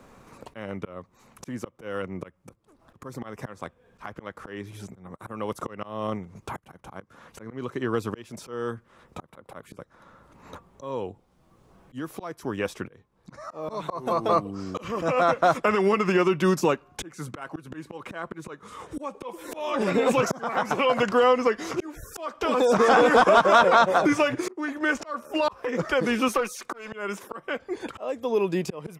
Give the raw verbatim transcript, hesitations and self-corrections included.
and uh, so he's up there, and like the person behind the counter is like typing like crazy. She's like, I don't know what's going on. Type, type, type. She's like, let me look at your reservation, sir. Type, type, type. She's like, oh, your flights were yesterday. Oh. And then one of the other dudes like takes his backwards baseball cap and is like, what the fuck? And he's like slams it on the ground. He's like, you fucked us. He's like, we missed our flight. And he just starts screaming at his friend. I like the little detail. His